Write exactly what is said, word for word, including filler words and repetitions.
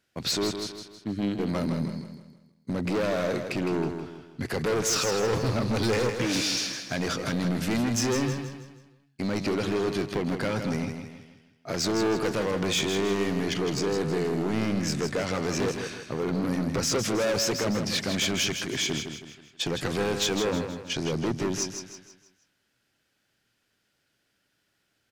מבסוט, מגיע, כאילו, מקבל את שכרו המלא, אני מבין את זה, אם הייתי הולך לראות את פול מקרטני, אז הוא כתב הרבה שירים, יש לו את זה, ווינגס וככה וזה, אבל בסוף הוא היה עושה כמה שירים של הכוורת שלו, שזה הביטלס,